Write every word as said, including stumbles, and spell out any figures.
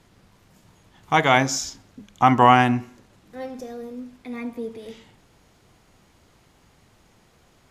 Hi guys, I'm Brian. I'm Dylan. And I'm Phoebe.